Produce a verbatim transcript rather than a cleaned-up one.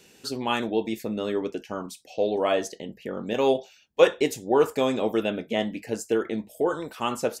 of mine will be familiar with the terms polarized and pyramidal, but it's worth going over them again because they're important concepts